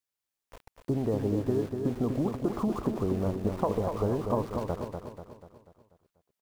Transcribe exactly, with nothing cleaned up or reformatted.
In der Regel sind nur gut betuchte Gamer mit V R-Brillen ausgestattet.